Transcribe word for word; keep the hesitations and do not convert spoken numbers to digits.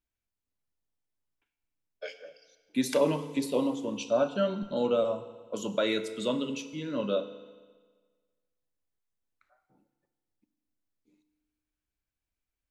Gehst du auch noch, gehst du auch noch so ins Stadion oder also bei jetzt besonderen Spielen oder?